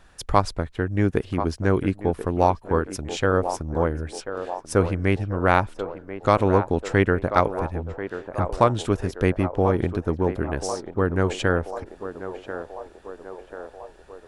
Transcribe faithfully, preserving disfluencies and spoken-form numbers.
Prospector knew that he was no equal for law courts and sheriffs and lawyers, so he made him a raft, got a local trader to outfit him, and plunged with his baby boy into the wilderness, where no sheriff could.